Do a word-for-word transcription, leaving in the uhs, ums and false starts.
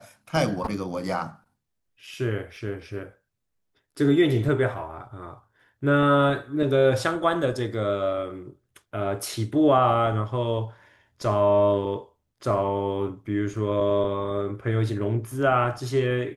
泰国这个国家。是是是，这个愿景特别好啊啊。那那个相关的这个呃起步啊，然后找找比如说朋友一起融资啊，这些